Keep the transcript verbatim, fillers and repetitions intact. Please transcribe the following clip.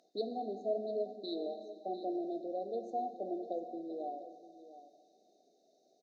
y analizar medias vivas, tanto en la naturaleza como en cautividad.